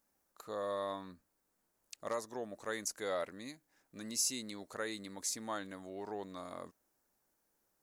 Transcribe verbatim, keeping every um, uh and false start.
к разгрому украинской армии, нанесению Украине максимального урона